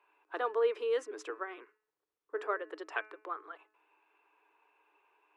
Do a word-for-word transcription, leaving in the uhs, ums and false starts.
I don't believe he is Mister Vrain, retorted the detective bluntly.